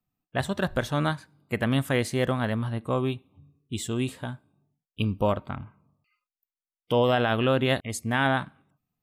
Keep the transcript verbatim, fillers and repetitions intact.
Las otras personas que también fallecieron además de Kobe y su hija importan. Toda la gloria es nada